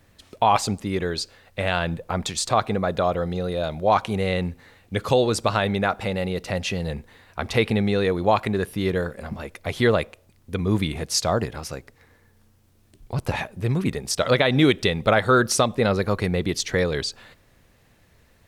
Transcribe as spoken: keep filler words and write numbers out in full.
awesome theaters. And I'm just talking to my daughter, Amelia. I'm walking in. Nicole was behind me, not paying any attention. And I'm taking Amelia. We walk into the theater and I'm like, I hear like the movie had started. I was like, what the heck? The movie didn't start. Like I knew it didn't, but I heard something. I was like, okay, maybe it's trailers.